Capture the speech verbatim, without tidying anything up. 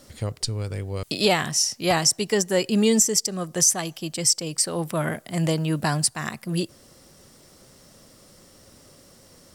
back up to where they were. Yes, yes, because the immune system of the psyche just takes over and then you bounce back. We